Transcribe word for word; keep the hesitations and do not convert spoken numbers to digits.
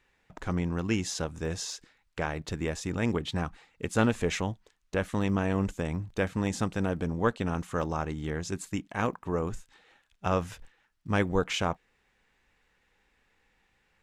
upcoming release of this guide to the S E language. Now, it's unofficial, definitely my own thing, definitely something I've been working on for a lot of years. It's the outgrowth of my workshop